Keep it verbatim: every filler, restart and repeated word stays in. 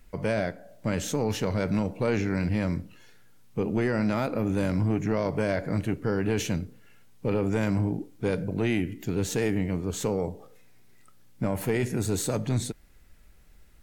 back, my soul shall have no pleasure in him. But we are not of them who draw back unto perdition, but of them who that believe to the saving of the soul. Now faith is the substance